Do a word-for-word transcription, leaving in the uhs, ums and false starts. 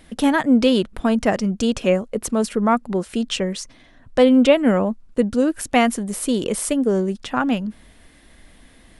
I cannot indeed point out in detail its most remarkable features, but in general, the blue expanse of the sea is singularly charming.